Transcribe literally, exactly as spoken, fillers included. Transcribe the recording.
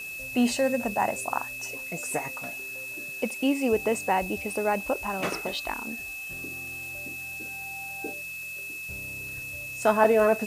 Be sure that the bed is locked. Exactly. It's easy with this bed because the red foot pedal is pushed down. So how do you want to